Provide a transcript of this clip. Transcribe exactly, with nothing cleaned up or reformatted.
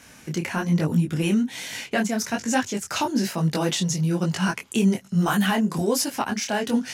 Dekanin der Uni Bremen. Ja, und Sie haben es gerade gesagt, jetzt kommen Sie vom Deutschen Seniorentag in Mannheim. Große Veranstaltung.